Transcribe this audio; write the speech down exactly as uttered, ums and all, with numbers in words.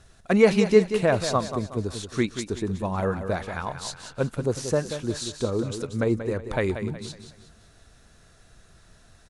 And yet he did care something for the streets that environed that house, and for the senseless stones that made their pavements.